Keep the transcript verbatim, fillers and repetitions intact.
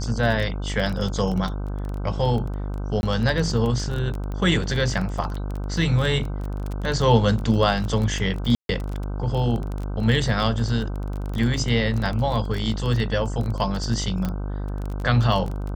是在雪兰莪州嘛，然后我们那个时候是会有这个想法，是因为那时候我们读完中学毕业过后，我们就想要就是留一些难忘的回忆，做一些比较疯狂的事情嘛。刚好